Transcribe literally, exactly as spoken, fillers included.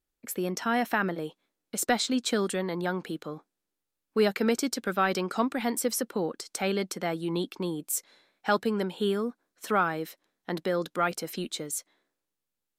the entire family, especially children and young people. We are committed to providing comprehensive support tailored to their unique needs, helping them heal, thrive, and build brighter futures.